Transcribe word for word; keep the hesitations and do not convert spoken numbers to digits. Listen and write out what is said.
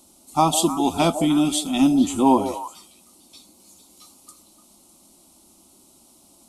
possible happiness and joy.